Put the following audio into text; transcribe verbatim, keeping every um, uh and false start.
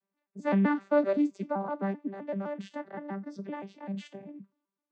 Sein Nachfolger ließ die Bauarbeiten an der neuen Stadtanlage sogleich einstellen.